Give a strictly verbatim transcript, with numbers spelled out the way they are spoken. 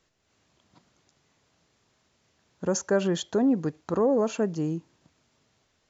расскажи что нибудь про лошадей